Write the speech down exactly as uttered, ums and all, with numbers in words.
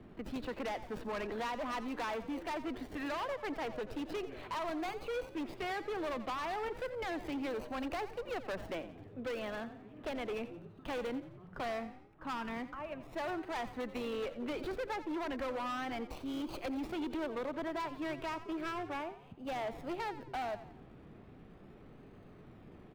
the teacher cadets this morning. Glad to have you guys. These guys interested in all different types of teaching, elementary, speech therapy, a little bio, and some nursing here this morning. Guys, give me a first name. Brianna, Kennedy, Caden, Claire, Connor. I am so impressed with the, the, just the fact that you want to go on and teach, and you say you do a little bit of that here at Gaffney High, right? Yes, we have, uh,